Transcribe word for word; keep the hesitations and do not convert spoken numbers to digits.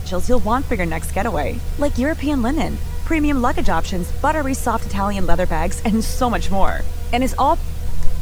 you'll want for your next getaway, like European linen, premium luggage options, buttery soft Italian leather bags, and so much more. And is all